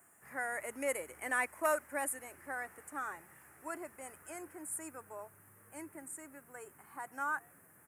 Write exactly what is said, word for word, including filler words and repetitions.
Kerr admitted, and I quote President Kerr at the time, would have been inconceivable, inconceivably had not